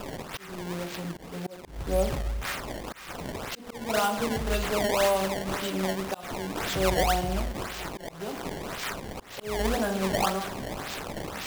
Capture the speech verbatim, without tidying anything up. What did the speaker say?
Anche ripreso un film di Capo Joanne e io non mi fanno